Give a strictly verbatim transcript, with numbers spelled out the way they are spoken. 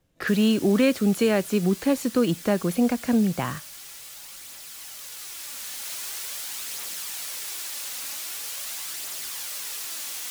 그리 오래 존재하지 못할 수도 있다고 생각합니다.